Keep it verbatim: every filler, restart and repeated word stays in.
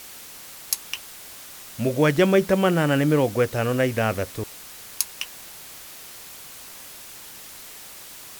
Mugwanja maita manana ni mirongo itano na ithathatu.